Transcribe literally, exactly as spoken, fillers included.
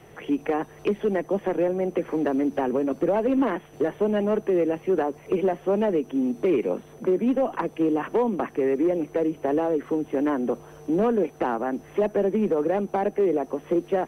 es una cosa realmente fundamental. Bueno, pero además la zona norte de la ciudad es la zona de quinteros. Debido a que las bombas que debían estar instaladas y funcionando no lo estaban, se ha perdido gran parte de la cosecha